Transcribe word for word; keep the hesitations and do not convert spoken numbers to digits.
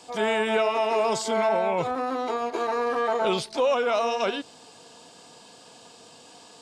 Ti jasno stoja